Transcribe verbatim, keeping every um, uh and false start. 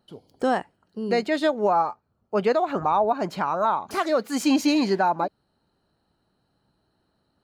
做。对，嗯、对，就是我，我觉得我很忙，我很强啊，他给我自信心，你知道吗？